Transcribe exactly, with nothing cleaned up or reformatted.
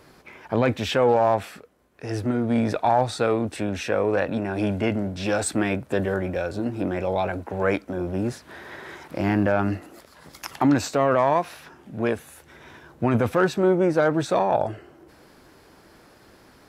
I'd like to show off his movies also to show that, you know, he didn't just make The Dirty Dozen. He made a lot of great movies. And um, I'm going to start off with one of the first movies I ever saw.